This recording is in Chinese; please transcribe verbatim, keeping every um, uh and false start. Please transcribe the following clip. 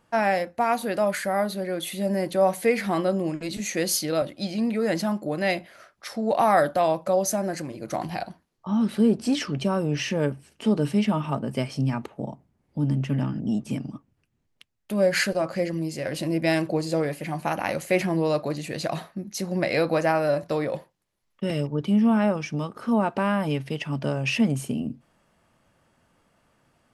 在八岁到十二岁这个区间内，就要非常的努力去学习了，已经有点像国内初二到高三的这么一个状态了。哦，所以基础教育是做得非常好的，在新加坡，我能这样理解吗？对，是的，可以这么理解。而且那边国际教育也非常发达，有非常多的国际学校，几乎每一个国家的都有。对，我听说还有什么课外班啊，也非常的盛行。